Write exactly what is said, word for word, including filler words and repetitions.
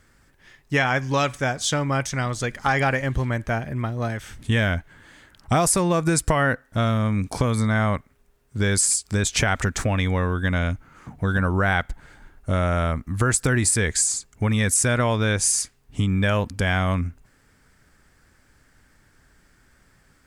Yeah, I loved that so much, and I was like, I got to implement that in my life. Yeah. I also love this part, um, closing out this this chapter twenty, where we're gonna we're gonna wrap. Uh, verse thirty-six. When he had said all this, he knelt down